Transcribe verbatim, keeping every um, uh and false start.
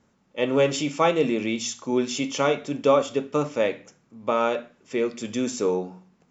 and when she finally reached school she tried to dodge the prefect but failed to do so